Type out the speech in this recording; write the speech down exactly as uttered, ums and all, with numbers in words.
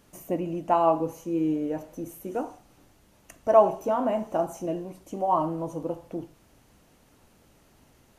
sterilità così artistica, però ultimamente, anzi nell'ultimo anno soprattutto,